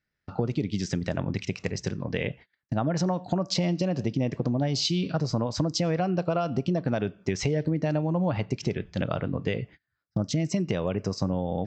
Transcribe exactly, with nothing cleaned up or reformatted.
加工できる技術みたいなのもできてきたりしてるので、あまりそのこのチェーンじゃないとできないってこともないし、あとそのそのチェーンを選んだからできなくなるっていう制約みたいなものも減ってきてるっていうのがあるので、そのチェーン選定は割とその